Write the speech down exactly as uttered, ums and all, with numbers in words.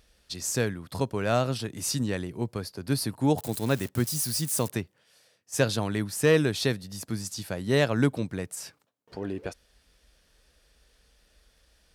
J'ai seul ou trop au large et signalé au poste de secours quand on a des petits soucis de santé. Sergent Léoussel, chef du dispositif A I R, le complète. Pour les personnes